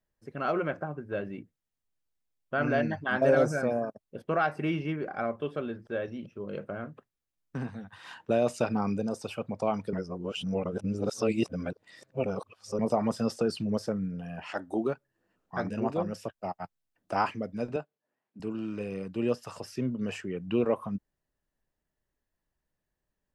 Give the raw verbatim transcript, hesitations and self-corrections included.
بس كانوا قبل ما يفتحوا في الزقازيق. فاهم؟ لان امم احنا لا عندنا يس. مثلا السرعه ثري جي على ما توصل للزقازيق شويه. فاهم؟ لا يس، احنا عندنا يس شويه مطاعم كده ما يظبطش المره بالنسبه للصيد. لما مطعم مثلا يس اسمه مثلا حجوجه، وعندنا مطعم حجوجه. يس بتاع بتاع احمد ندى. دول دول يس خاصين بالمشويات، دول رقم